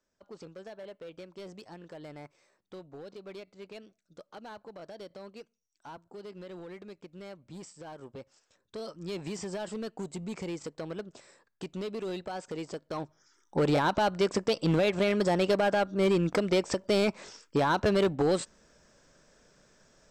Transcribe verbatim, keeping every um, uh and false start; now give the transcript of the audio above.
आपको सिंपल सा पहले पेटीएम कैश भी अर्न कर लेना है, तो बहुत ही बढ़िया ट्रिक है। तो अब मैं आपको बता देता हूँ कि आपको देख मेरे वॉलेट में कितने हैं, बीस हज़ार रुपये। तो ये बीस हज़ार से मैं कुछ भी खरीद सकता हूँ, मतलब कितने भी रॉयल पास खरीद सकता हूँ। और यहाँ पे आप देख सकते हैं इनवाइट फ्रेंड में जाने के बाद आप मेरी इनकम देख सकते हैं। यहाँ पे मेरे बॉस